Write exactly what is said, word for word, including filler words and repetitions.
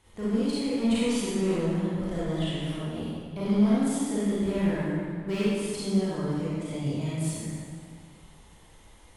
The wager interests the reader with a letter forty. It announces that the bearer waits to know if it's any answer.